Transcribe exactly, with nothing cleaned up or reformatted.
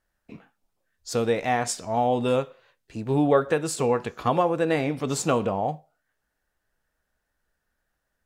So they asked all the people who worked at the store to come up with a name for the snow doll.